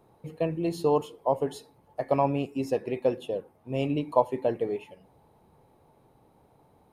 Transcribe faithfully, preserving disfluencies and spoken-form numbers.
A significant source of its economy is agriculture, mainly coffee cultivation.